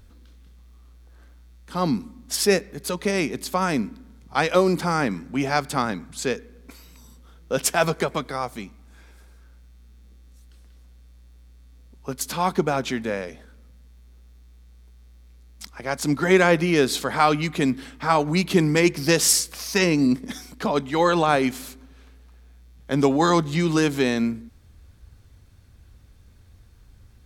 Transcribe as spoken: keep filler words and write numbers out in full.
Come, sit. It's okay. It's fine. I own time. We have time. Sit. Let's have a cup of coffee. Let's talk about your day. I got some great ideas for how you can, how we can make this thing called your life and the world you live in